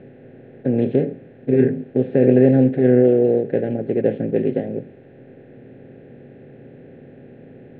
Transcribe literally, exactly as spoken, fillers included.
नीचे, फिर उससे अगले दिन हम फिर केदारनाथ जी के दर्शन के लिए जाएंगे।